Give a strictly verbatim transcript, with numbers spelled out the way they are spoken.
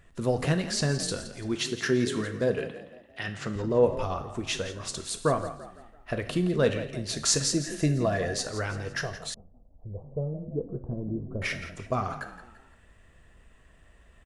The volcanic sandstone in which the trees were embedded, and from the lower part of which they must have sprung, had accumulated in successive thin layers around their trunks, and the stone yet retained the impression of the bark.